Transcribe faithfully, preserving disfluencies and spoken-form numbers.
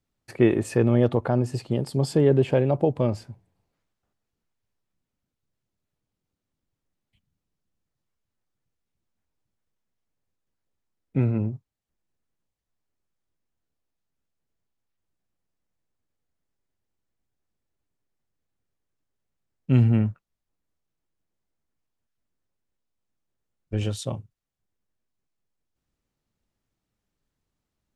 Que você não ia tocar nesses quinhentos, mas você ia deixar ele na poupança. Uhum. Uhum. Veja só.